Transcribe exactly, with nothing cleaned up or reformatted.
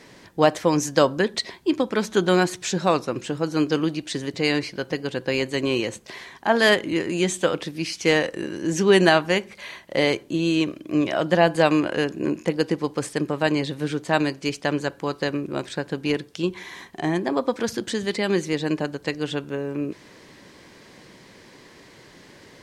łatwą zdobycz i po prostu do nas przychodzą. Przychodzą do ludzi, przyzwyczajają się do tego, że to jedzenie jest. Ale jest to oczywiście zły nawyk i odradzam tego typu postępowanie, że wyrzucamy gdzieś tam za płotem na przykład obierki, no bo po prostu przyzwyczajamy zwierzęta do tego, żeby